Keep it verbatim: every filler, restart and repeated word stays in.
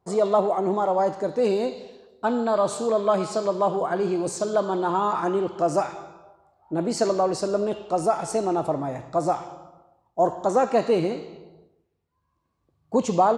रज़ी अल्लाहु अन्हुमा रवायत करते हैं अन्ना रसूलुल्लाह सल्लल्लाहु अलैहि वसल्लम नहा अनिल क़ज़ा, नबी सल्लल्लाहु अलैहि वसल्लम ने क़ज़ा से मना फरमाया। क़ज़ा, और क़ज़ा कहते हैं कुछ बाल